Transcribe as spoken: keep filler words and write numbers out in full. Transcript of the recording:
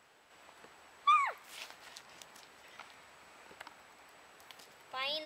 Fine.